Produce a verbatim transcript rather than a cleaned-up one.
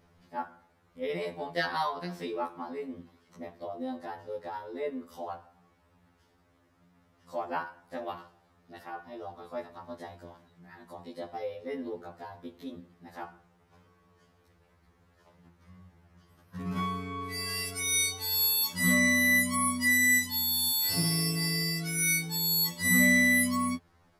ครับทีนี้ผมจะเอาทั้งสี่วรรคมาเล่นแบบต่อเนื่องกันโดยการเล่นคอร์ดคอร์ดละจังหวะนะครับให้ลองค่อยๆทำความเข้าใจก่อนนะก่อนที่จะไปเล่นรวมกับการพิกกิ้งนะครับ